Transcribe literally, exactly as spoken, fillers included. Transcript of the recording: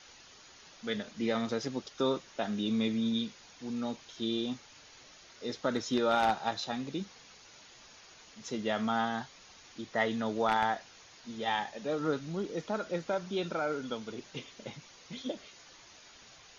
Bueno, digamos, hace poquito también me vi uno que es parecido a, a Shangri, se llama Itai no wa Ya, no, no, es muy, está, está bien raro el nombre.